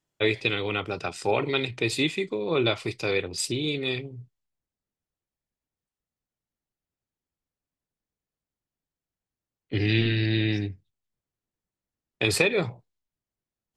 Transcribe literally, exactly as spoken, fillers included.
¿La viste en alguna plataforma en específico o la fuiste a ver al cine? Mm, ¿en serio?